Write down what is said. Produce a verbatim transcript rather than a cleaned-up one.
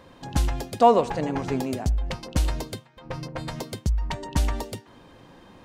Todos tenemos dignidad.